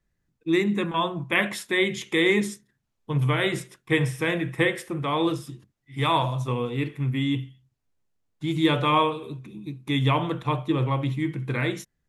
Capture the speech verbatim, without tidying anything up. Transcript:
Lindemann backstage gehst und weißt, kennst seine Texte und alles, ja, also irgendwie, die, die ja da ge- gejammert hat, die war, glaube ich, über dreißig.